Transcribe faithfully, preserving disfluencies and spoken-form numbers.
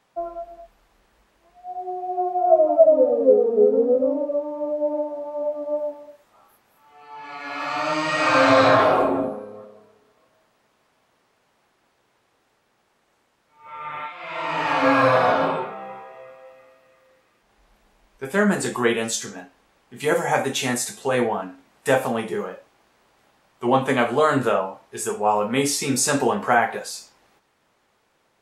The theremin's a great instrument. If you ever have the chance to play one, definitely do it. The one thing I've learned, though, is that while it may seem simple in practice,